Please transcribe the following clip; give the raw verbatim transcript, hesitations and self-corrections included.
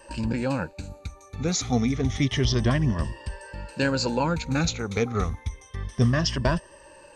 in the yard. This home even features a dining room. There is a large master bedroom. The master bath